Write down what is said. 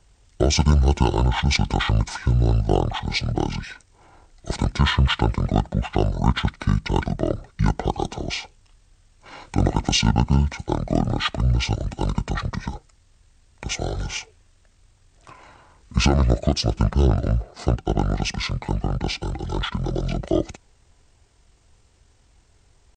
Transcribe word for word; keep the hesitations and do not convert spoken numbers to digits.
Außerdem hatte er eine Schlüsseltasche mit vier neuen Wagenschlüsseln bei sich. Auf dem Tischchen stand in Goldbuchstaben Richard K. Teitelbaum, Ihr Packerthaus. Dann noch etwas Silbergeld, ein goldenes Springmesser und einige Taschentücher. Das war alles. Ich sah mich noch kurz nach den Perlen um, fand aber nur das bisschen Krempeln, das ein alleinstehender Mann so braucht.